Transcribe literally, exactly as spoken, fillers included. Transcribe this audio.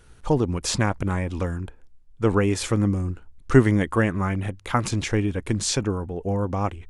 Told him what Snap and I had learned. The rays from the moon, proving that Grantline had concentrated a considerable ore body,